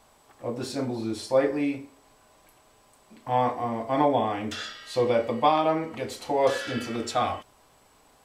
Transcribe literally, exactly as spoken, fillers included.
of the cymbals is slightly on, uh, unaligned so that the bottom gets tossed into the top.